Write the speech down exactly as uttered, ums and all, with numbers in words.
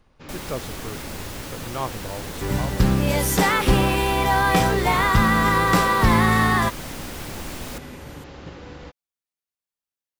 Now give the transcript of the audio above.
It doesn't hurt, but not at all as well. Yes, I hate all your lies.